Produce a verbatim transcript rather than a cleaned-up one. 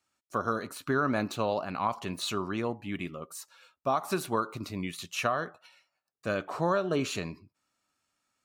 For her experimental and often surreal beauty looks, Box's work continues to chart the correlation